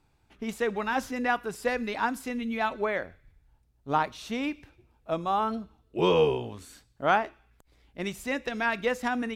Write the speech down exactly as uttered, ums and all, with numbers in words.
He said, when I send out the seventy, I'm sending you out where? Like sheep among wolves, right? And he sent them out. Guess how many